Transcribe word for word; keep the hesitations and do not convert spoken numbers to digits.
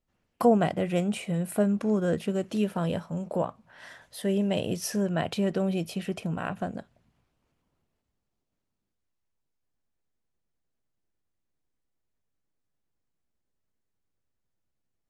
购买的人群分布的这个地方也很广，所以每一次买这些东西其实挺麻烦的。